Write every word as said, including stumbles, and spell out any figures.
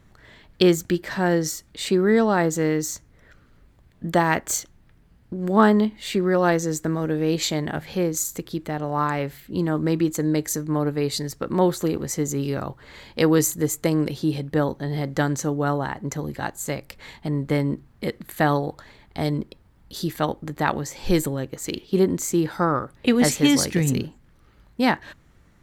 is because she realizes that, one, she realizes the motivation of his to keep that alive. You know, maybe it's a mix of motivations, but mostly it was his ego. It was this thing that he had built and had done so well at until he got sick. And then it fell, and he felt that that was his legacy. He didn't see her it was as his, his legacy. Dream. Yeah.